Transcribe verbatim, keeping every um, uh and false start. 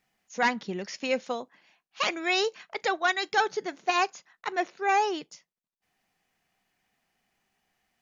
Frankie looks fearful. Henry, I don't want to go to the vet. I'm afraid.